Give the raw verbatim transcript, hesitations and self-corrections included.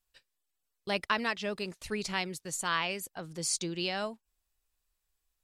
like, I'm not joking, three times the size of the studio.